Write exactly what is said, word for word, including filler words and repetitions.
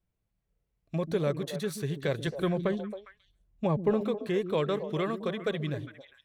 ମୋତେ ଲାଗୁଛି ଯେ ସେହି କାର୍ଯ୍ୟକ୍ରମ ପାଇଁ ମୁଁ ଆପଣଙ୍କ କେକ୍ ଅର୍ଡର ପୂରଣ କରିପାରିବି ନାହିଁ।